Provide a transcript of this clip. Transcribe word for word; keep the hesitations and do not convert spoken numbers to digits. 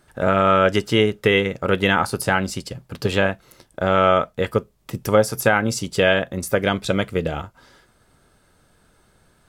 děti, ty, rodina a sociální sítě, protože jako ty tvoje sociální sítě, Instagram, Přemek vydá,